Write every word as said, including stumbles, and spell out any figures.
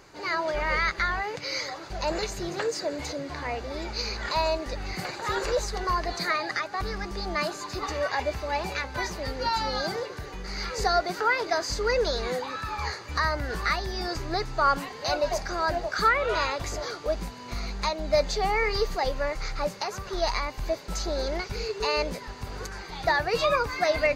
Now we're at our end of season swim team party, and since we swim all the time, I thought it would be nice to do a before and after swim routine. So before I go swimming, um, I use lip balm, and it's called Carmex, with, and the cherry flavor has S P F fifteen, and the original flavor